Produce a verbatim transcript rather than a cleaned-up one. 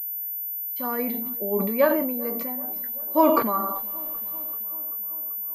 Şair orduya ve millete korkma